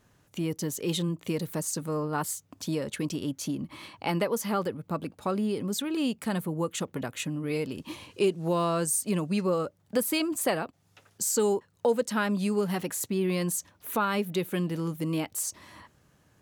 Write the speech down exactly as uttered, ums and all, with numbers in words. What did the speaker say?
Theatre's Asian Theatre Festival last year, twenty eighteen. And that was held at Republic Poly. It was really kind of a workshop production, really. It was, you know, we were the same setup. So over time, you will have experienced five different little vignettes